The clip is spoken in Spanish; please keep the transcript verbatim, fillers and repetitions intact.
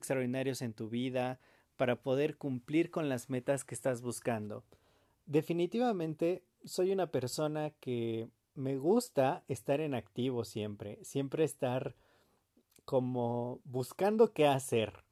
extraordinarios en tu vida, para poder cumplir con las metas que estás buscando. Definitivamente soy una persona que me gusta estar en activo siempre, siempre estar como buscando qué hacer.